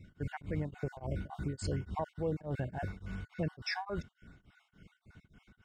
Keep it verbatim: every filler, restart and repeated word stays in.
you're jumping into the live, obviously, you probably know that. And the charge